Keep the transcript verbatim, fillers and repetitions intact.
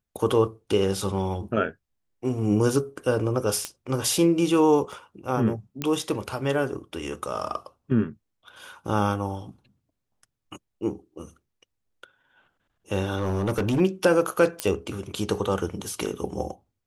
ことって、その、はい。うん、むず、あの、なんかす、なんか心理上、あの、うん。どうしてもためられるというか、うん。あの、うんえーあの、なんかリミッターがかかっちゃうっていうふうに聞いたことあるんですけれども、